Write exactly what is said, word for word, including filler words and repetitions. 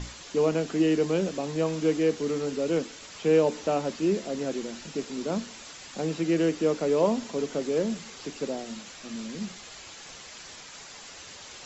여호와는 그의 이름을 망령되게 부르는 자를 죄 없다 하지 아니하리라. 함께했습니다. 안식일을 기억하여 거룩하게 지키라. 아멘.